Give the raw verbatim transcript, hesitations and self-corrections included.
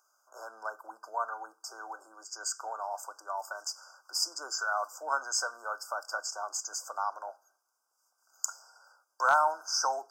in like week one or week two when he was just going off with the offense. But C J Stroud, four hundred seventy yards, five touchdowns, just phenomenal. Brown, Schultz,